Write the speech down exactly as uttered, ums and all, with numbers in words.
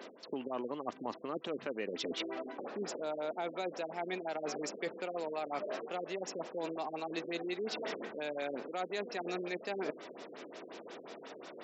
puldarlığın artmasına töhfə verəcək. Biz ə, əvvəlcə həmin ərazini spektral olaraq radiasiya fonunu analiz edirik. Ə, radiasiyanın neçə